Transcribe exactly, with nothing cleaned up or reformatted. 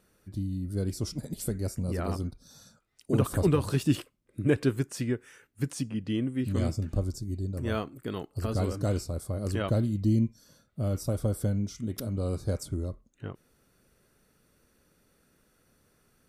Die werde ich so schnell nicht vergessen. Also ja. da sind und auch, und auch richtig nette, witzige, witzige Ideen, wie ich Ja, es sind ein paar witzige Ideen dabei. Ja, genau. Also, also geiles, ähm, geiles Sci-Fi. Also ja. geile Ideen. Als Sci-Fi-Fan schlägt einem da das Herz höher. Ja.